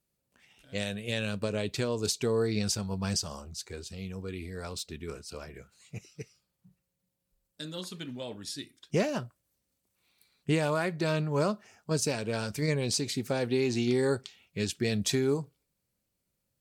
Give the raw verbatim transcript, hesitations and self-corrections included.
And, and uh, but I tell the story in some of my songs because ain't nobody here else to do it, so I do. And those have been well received. Yeah. Yeah, well, I've done, well, what's that? Uh, three hundred sixty-five days a year. It's been two.